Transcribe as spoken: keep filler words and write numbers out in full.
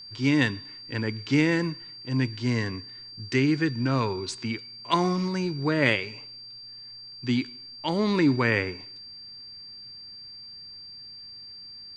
Again and again and again, David knows the only way, the only way